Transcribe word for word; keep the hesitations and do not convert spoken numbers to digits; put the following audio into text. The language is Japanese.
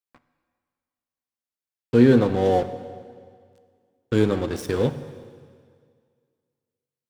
というのも、というのもですよ。